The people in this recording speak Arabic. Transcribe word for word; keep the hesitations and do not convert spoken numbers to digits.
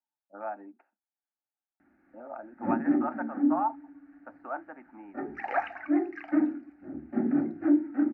عيب عليك، عيب عليك. وبعدين السؤال ده كان صعب، فالسؤال ده باتنين.